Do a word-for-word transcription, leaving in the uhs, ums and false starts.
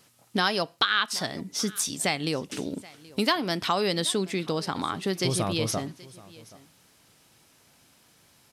然后有八成是挤在六都。你知道你们桃园的数据多少吗？就是这些毕业生。